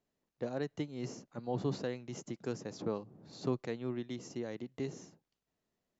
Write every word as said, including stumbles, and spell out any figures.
The other thing is I'm also selling these stickers as well, so can you really say I did this?